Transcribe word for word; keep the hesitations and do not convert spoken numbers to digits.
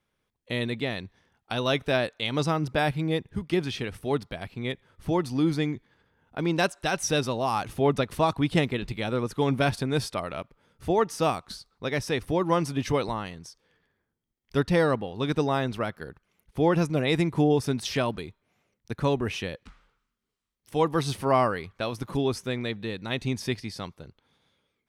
And again, I like that Amazon's backing it. Who gives a shit if Ford's backing it? Ford's losing. I mean, that's that says a lot. Ford's like, fuck, we can't get it together. Let's go invest in this startup. Ford sucks. Like I say, Ford runs the Detroit Lions. They're terrible. Look at the Lions' record. Ford hasn't done anything cool since Shelby. The Cobra shit. Ford versus Ferrari. That was the coolest thing they did. nineteen sixty something.